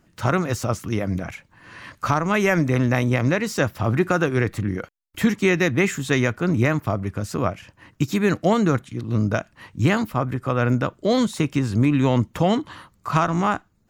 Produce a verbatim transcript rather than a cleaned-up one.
tarım esaslı yemler. Karma yem denilen yemler ise fabrikada üretiliyor. Türkiye'de beş yüze yakın yem fabrikası var. iki bin on dört yılında yem fabrikalarında on sekiz milyon ton karma